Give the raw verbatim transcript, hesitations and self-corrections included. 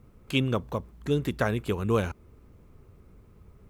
กินกับกับเรื่องจิตใจนี่เกี่ยวกันด้วยอะ